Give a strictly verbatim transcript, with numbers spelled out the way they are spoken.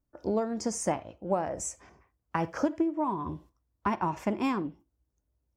learned to say was, I could be wrong. I often am.